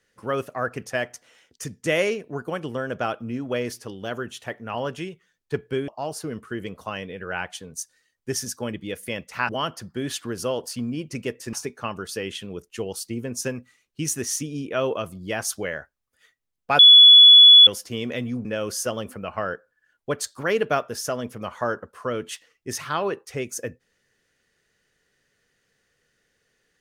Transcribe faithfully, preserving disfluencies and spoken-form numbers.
growth architect. Today, we're going to learn about new ways to leverage technology to boost, also improving client interactions. This is going to be a fantastic. Want to boost results, you need to get to a conversation with Joel Stevenson. He's the C E O of Yesware. By the sales team, and you know selling from the heart. What's great about the selling from the heart approach is how it takes a